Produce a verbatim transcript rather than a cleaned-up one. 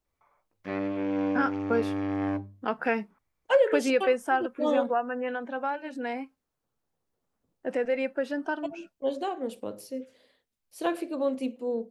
Ah, pois. Ok. Olha, Depois ia pensar, por exemplo, amanhã não trabalhas, né? Até daria para jantarmos. Mas dá, mas pode ser. Será que fica bom, tipo,